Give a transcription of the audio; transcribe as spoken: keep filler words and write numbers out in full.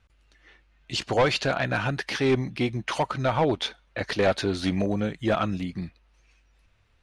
Ich bräuchte eine Handcreme gegen trockene Haut, erklärte Simone ihr Anliegen.